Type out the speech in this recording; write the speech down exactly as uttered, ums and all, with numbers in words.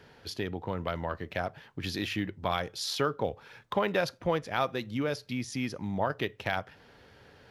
stablecoin by market cap, which is issued by Circle. CoinDesk points out that U S D C's market cap